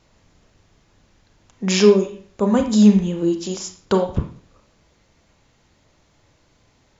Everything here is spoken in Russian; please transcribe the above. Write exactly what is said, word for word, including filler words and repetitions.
джой помоги мне выйти из стоп